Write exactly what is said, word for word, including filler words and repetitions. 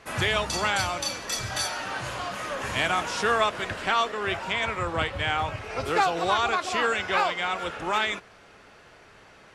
Dale Brown. And I'm sure up in Calgary, Canada right now, Let's there's go. a Come lot on, of cheering on. going on with Brian.